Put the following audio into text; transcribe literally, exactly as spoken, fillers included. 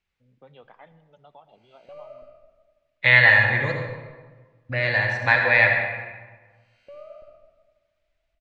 Có nhiều cái nó có thể như vậy lắm ông ơi. A là virus, B là spyware.